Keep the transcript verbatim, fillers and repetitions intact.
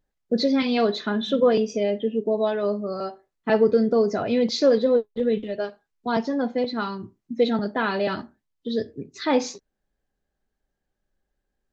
我之前也有尝试过一些，就是锅包肉和排骨炖豆角，因为吃了之后就会觉得哇，真的非常非常的大量，就是菜系